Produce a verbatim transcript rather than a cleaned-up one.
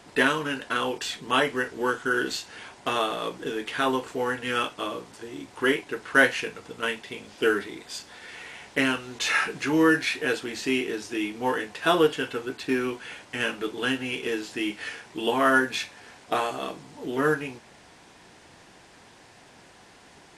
down and out migrant workers uh, in the California of the Great Depression of the nineteen thirties. And George, as we see, is the more intelligent of the two, and Lenny is the large, um, learning